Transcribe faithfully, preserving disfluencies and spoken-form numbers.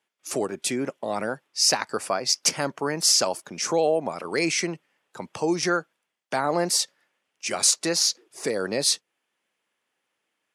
fortitude, honor, sacrifice, temperance, self-control, moderation, composure, balance, justice, fairness,